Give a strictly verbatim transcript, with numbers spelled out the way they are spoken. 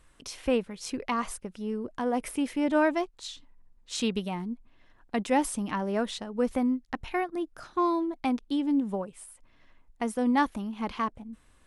favor to ask of you, Alexei Fyodorovitch," she began, addressing Alyosha with an apparently calm and even voice, as though nothing had happened.